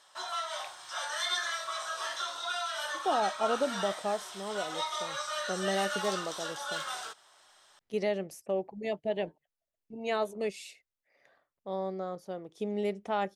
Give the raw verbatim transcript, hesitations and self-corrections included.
Bir de arada bir bakarsın abi alırsan. Ben merak ederim bak alırsan. Girerim, stalkumu yaparım. Kim yazmış? Ondan sonra kimleri takip